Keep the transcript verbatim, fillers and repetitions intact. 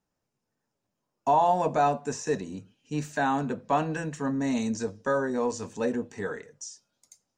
All about the city he found abundant remains of burials of later periods.